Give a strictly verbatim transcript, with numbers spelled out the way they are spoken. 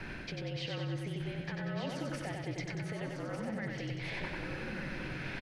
Shortly this evening, and we're also expected to consider Verona Murphy.